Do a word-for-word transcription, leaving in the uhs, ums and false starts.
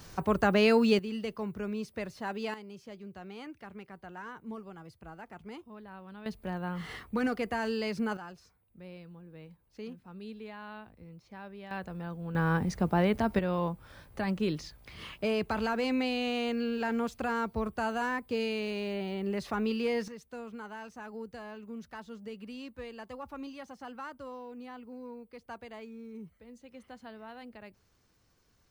La portaveu i edil de Compromís per Xàbia en eixe ajuntament, Carme Català. Molt bona vesprada, Carme. Hola, bona vesprada. Bueno, què tal les Nadals? Bé, molt bé. Sí? En família, en Xàbia, també alguna escapadeta, però tranquils. Eh, parlàvem en la nostra portada que en les famílies estos Nadals ha hagut alguns casos de grip. La teua família s'ha salvat o n'hi ha algú que està per ahí? Pense que està salvada, encara